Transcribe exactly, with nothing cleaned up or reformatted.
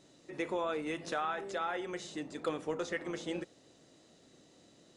देखो ये चाय चाय मशीन फोटो स्टेट की मशीन